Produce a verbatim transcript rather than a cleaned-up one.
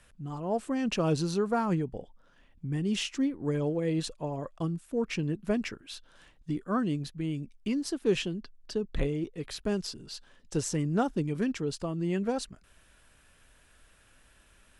Not all franchises are valuable. Many street railways are unfortunate ventures, the earnings being insufficient to pay expenses, to say nothing of interest on the investment.